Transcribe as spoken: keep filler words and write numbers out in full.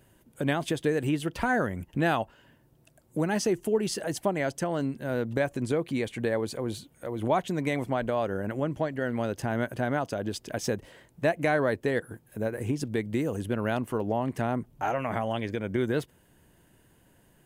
announced yesterday that he's retiring. Now, when I say forty, it's funny. I was telling uh, Beth and Zoki yesterday. I was I was I was watching the game with my daughter, and at one point during one of the time timeouts, I just I said, that guy right there, that he's a big deal. He's been around for a long time. I don't know how long he's going to do this.